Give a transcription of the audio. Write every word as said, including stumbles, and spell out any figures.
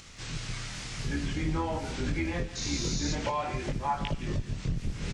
It is to be known that the living entity within the body is not created.